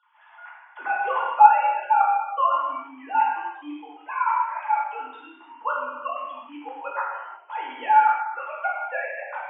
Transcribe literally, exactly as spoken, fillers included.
ย้อนไปนะครับตอนที่มีหลายทุกทีผมถามนะครับจนถึงวันนี้ตอนนี้ที่ผมก็พยายามแล้วก็ตั้งใจนะครับ